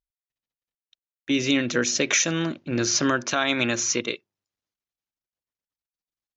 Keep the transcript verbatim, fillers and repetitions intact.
Busy intersection in the summertime in a city.